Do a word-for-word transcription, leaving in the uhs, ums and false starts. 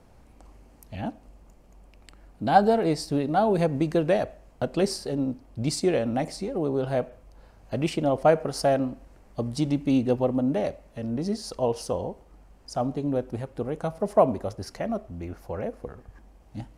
Yeah. Another is we, now we have bigger debt. At least in this year and next year, we will have additional five percent of G D P government debt. And this is also something that we have to recover from, because this cannot be forever. Yeah.